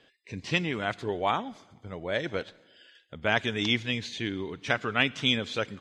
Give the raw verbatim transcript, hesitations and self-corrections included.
continue after a while. I've been away, but back in the evenings to chapter nineteen of Second